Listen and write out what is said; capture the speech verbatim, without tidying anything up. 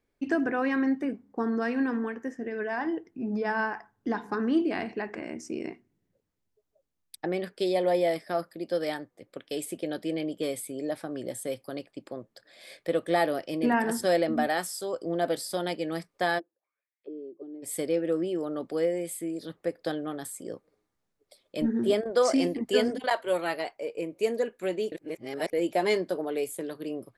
Pero obviamente cuando hay una muerte cerebral, ya la familia es la que decide. A menos que ella lo haya dejado escrito de antes, porque ahí sí que no tiene ni que decidir la familia, se desconecta y punto. Pero claro, en el Claro. caso del embarazo, una persona que no está eh, con el cerebro vivo no puede decidir respecto al no nacido. Ujú. Entiendo, Sí, entiendo entonces, la prórroga, eh, entiendo el predic- el predicamento, como le dicen los gringos,